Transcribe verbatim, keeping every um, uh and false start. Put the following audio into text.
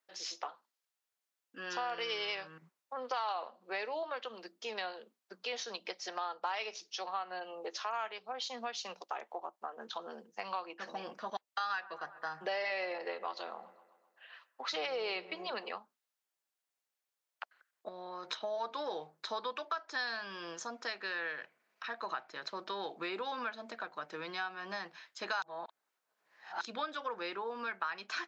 짓이다. 음... 차라리 혼자 외로움을 좀 느끼면 느낄 수는 있겠지만 나에게 집중하는 게 차라리 훨씬 훨씬 더 나을 것 같다는 저는 생각이 드네요. 더 건강할 것 같다. 네, 네 맞아요. 혹시 음... 삐님은요? 어, 저도 저도 똑같은 선택을 할 것 같아요. 저도 외로움을 선택할 것 같아요. 왜냐하면은 제가 뭐 기본적으로 외로움을 많이 타는